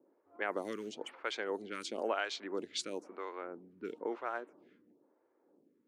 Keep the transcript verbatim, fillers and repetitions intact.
Maar ja, we houden ons als professionele organisatie aan alle eisen die worden gesteld door uh, de overheid.